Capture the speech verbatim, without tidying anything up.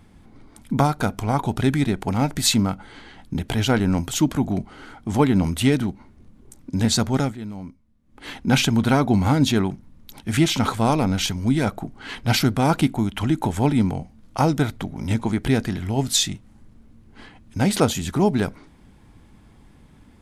Baka polako prebire po natpisima neprežaljenom suprugu, voljenom djedu, nezaboravljenom, našemu dragom anđelu, vječna hvala našem ujaku, našoj baki koju toliko volimo, Albertu, njegovi prijatelji lovci. Na izlazu iz groblja